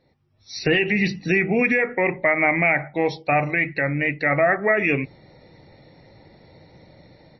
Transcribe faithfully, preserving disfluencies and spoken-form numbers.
Se distribuye por Panamá, Costa Rica, Nicaragua y Honduras.